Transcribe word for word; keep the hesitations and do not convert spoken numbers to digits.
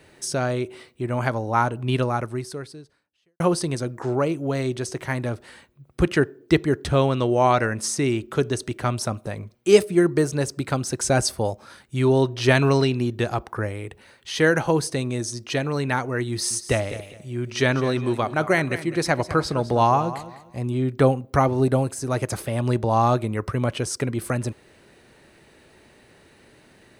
site. You don't have a lot of, need a lot of resources. Shared hosting is a great way just to kind of put your dip your toe in the water and see, could this become something? If your business becomes successful, you will generally need to upgrade. Shared hosting is generally not where you stay. You generally move up. Now, granted, if you just have a personal blog and you don't probably don't like it's a family blog and you're pretty much just going to be friends and